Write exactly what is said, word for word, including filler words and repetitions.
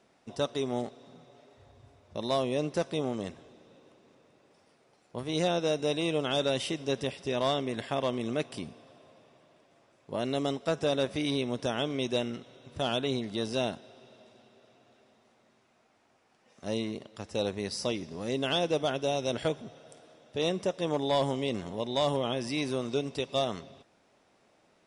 ينتقم الله ينتقم منه. وفي هذا دليل على شدة احترام الحرم المكي، وأن من قتل فيه متعمدا فعليه الجزاء، أي قتل فيه الصيد، وإن عاد بعد هذا الحكم فينتقم الله منه، والله عزيز ذو انتقام.